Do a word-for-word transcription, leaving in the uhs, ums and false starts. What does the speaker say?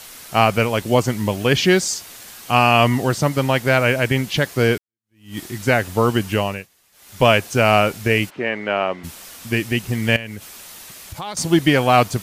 uh, that it like wasn't malicious um, or something like that. I, I didn't check the, the exact verbiage on it, but uh, they can um, they they can then possibly be allowed to